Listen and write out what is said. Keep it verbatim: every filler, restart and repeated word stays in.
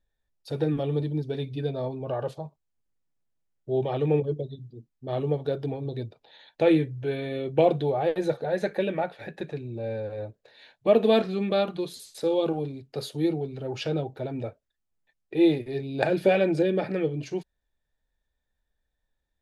تصدق المعلومة دي بالنسبة لي جديدة، أنا أول مرة أعرفها. ومعلومة مهمة جدا، معلومة بجد مهمة جدا. طيب آه، برضو عايز أك- عايز أتكلم معاك في حتة ال آه، برضو برضو برضو الصور والتصوير والروشنة والكلام ده. إيه ال- هل فعلا زي ما إحنا ما بنشوف